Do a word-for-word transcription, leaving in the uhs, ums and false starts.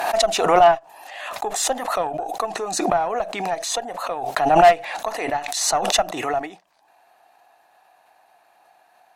hai trăm triệu đô la. Cục xuất nhập khẩu Bộ Công Thương dự báo là kim ngạch xuất nhập khẩu cả năm nay có thể đạt sáu trăm tỷ đô la Mỹ.